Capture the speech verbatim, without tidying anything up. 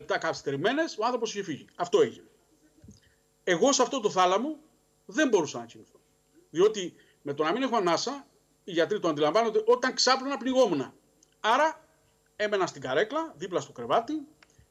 λεπτά καθυστερημένες, ο άνθρωπος είχε φύγει. Αυτό έγινε. Εγώ σε αυτό το θάλαμο δεν μπορούσα να κοιμηθώ. Διότι με το να μην έχω ανάσα, οι γιατροί το αντιλαμβάνονται, όταν ξάπλωνα πνιγόμουνα. Άρα έμενα στην καρέκλα, δίπλα στο κρεβάτι